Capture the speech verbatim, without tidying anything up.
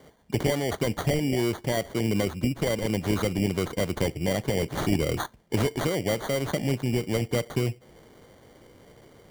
The camera will spend ten years capturing the most detailed images of the universe ever taken. Man, I can't wait to see those. Is there, is there a website or something we can get linked up to?